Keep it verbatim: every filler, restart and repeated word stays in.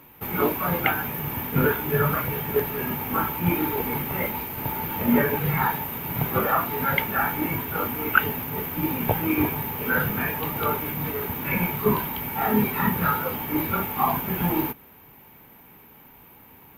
lo cual va, lo recibieron las expresiones más libremente, en el real, lo da una dirección de C D C, en los medical authorities de México, and the anti-hospital hospital.